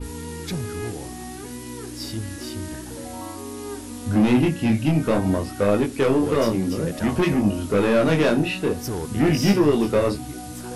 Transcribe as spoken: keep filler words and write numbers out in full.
Güneyli Kirgin Kanmaz Galip Yavuz Dağı'nda Yüpe Gündüz galeyana gelmiş de Gülgiloğlu Gazi